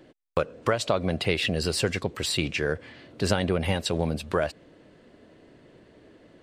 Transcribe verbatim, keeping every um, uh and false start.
But breast augmentation is a surgical procedure designed to enhance a woman's breast.